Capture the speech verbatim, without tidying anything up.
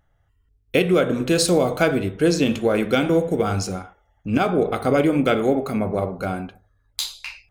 Edward Muteesa wa kabiri President wa Uganda w'okubanza nabo akaba ari omugabe w'obukama bwa Buganda.